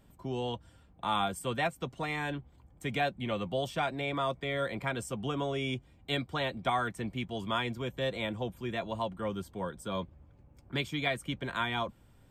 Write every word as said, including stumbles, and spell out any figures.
cool. Uh, so that's the plan, to get, you know, the Bullshot name out there and kind of subliminally implant darts in people's minds with it. And hopefully that will help grow the sport. So make sure you guys keep an eye out